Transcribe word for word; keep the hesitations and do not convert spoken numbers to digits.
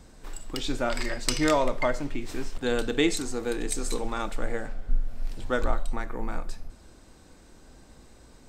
push this out here. So here are all the parts and pieces. The, the basis of it is this little mount right here. This Red Rock micro mount.